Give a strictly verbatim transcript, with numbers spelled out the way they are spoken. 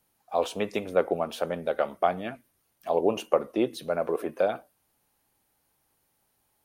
Als mítings de començament de campanya, alguns partits van aprofitar